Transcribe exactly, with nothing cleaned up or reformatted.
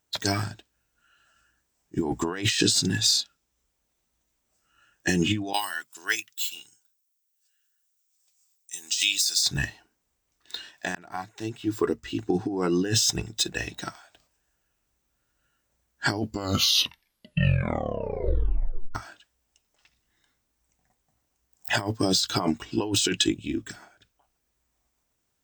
God, your graciousness. And you are a great King. In Jesus' name. And I thank you for the people who are listening today, God. Help us. God. Help us come closer to you, God.